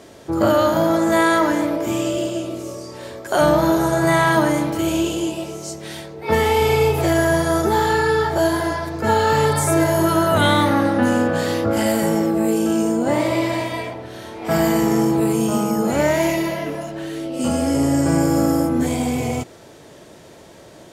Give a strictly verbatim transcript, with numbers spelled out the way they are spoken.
Go now in peace, go now in peace. May the love of God surround you everywhere, everywhere you may.